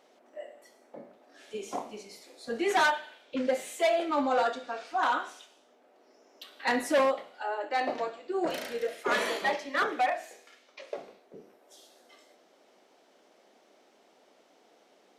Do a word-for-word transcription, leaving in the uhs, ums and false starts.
that this, this is true. So these are in the same homological class, and so uh, then what you do is you define the Betti numbers